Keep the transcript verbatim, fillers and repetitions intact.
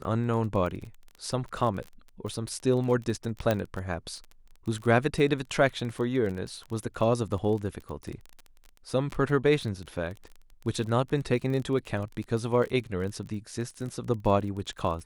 unknown body, some comet, or some still more distant planet perhaps, whose gravitative attraction for Uranus was the cause of the whole difficulty. Some perturbations, in fact, which had not been taken into account because of our ignorance of the existence of the body which caused